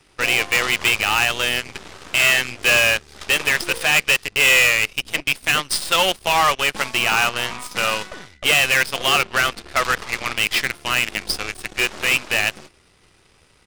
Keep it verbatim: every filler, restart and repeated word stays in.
already a very big island, and uh, then there's the fact that uh, he can be found so far away from the island, so yeah, there's a lot of ground to cover if you want to make sure to find him, so it's a good thing that